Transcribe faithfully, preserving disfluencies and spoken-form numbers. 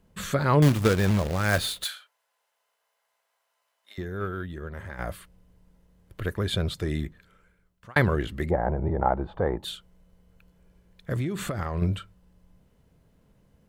found that in the last year, year and a half, particularly since the primaries began in the United States, have you found